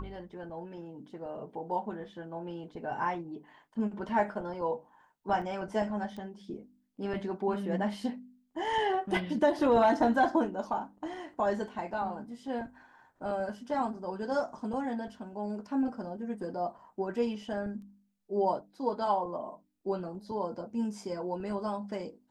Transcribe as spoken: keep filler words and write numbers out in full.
的这个农民这个伯伯或者是农民这个阿姨，他们不太可能有晚年有健康的身体，因为这个剥削。嗯、但是，嗯、但是，但是我完全赞同你的话，不好意思抬杠了，就是。呃，是这样子的，我觉得很多人的成功，他们可能就是觉得我这一生我做到了我能做的，并且我没有浪费